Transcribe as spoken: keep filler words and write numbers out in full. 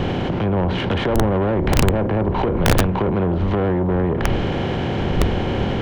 you know, a shovel and a rake. We had to have equipment, and equipment was very, very